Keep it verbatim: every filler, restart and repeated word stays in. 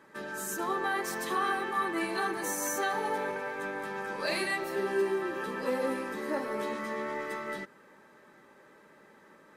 So much time on the other side, waiting for you to wake up.